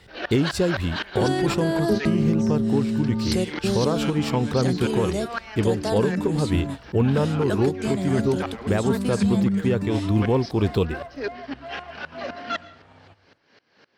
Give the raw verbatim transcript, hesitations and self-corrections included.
HIV অল্প সংখ্যক টি helper কোষগুলিকে সরাসরি সংক্রামিত করে এবং পরোক্ষভাবে অন্যান্য রোগ প্রতিরোধক ব্যবস্থার প্রতিক্রিয়াকেও দুর্বল করে তোলে।